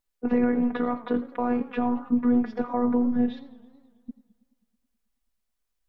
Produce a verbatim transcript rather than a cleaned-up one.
They are interrupted by John, who brings the horribleness.